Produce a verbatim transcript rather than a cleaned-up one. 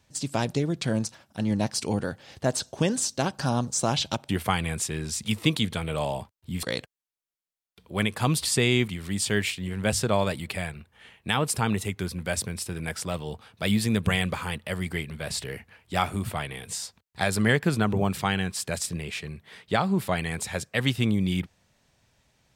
sixty-five day returns on your next order. That's quince.com slash up. Your finances, you think you've done it all. You've great. When it comes to saved, you've researched, and you've invested all that you can. Now it's time to take those investments to the next level by using the brand behind every great investor, Yahoo Finance. As America's number one finance destination, Yahoo Finance has everything you need.